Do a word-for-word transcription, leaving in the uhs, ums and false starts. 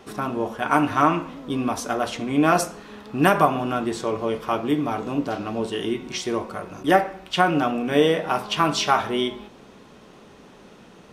گفتن واقعا هم این مسئله چنین است، نه به مانند سالهای قبلی مردم در نماز عید اشتراک کردند. یک چند نمونه از چند شهری